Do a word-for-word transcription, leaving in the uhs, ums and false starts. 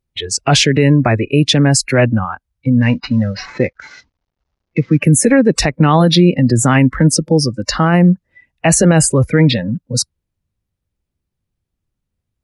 ushered in by the H M S Dreadnought in nineteen oh six. If we consider the technology and design principles of the time, S M S Lothringen was